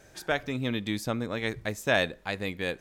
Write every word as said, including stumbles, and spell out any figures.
expecting him to do something. Like I, I said, I think that